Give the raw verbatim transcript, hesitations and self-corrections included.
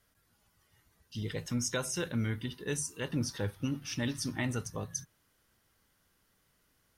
Die Rettungsgasse ermöglicht es Rettungskräften, schnell zum Einsatzort zu kommen.